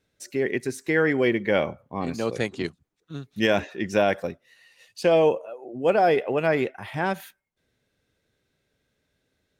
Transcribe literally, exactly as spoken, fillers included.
scary. It's a scary way to go, honestly. No, thank you. Mm. Yeah, exactly. So what I what I have